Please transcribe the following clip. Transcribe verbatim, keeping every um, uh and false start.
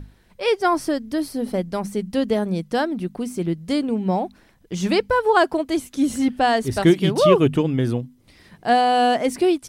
Et dans ce, de ce fait, dans ces deux derniers tomes, du coup, c'est le dénouement. Je vais pas vous raconter ce qui s'y passe. Est-ce parce que, que E T retourne maison ? Euh, est-ce que E T